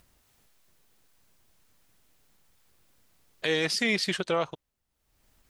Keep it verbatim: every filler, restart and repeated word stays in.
Eh, sí, sí, yo trabajo.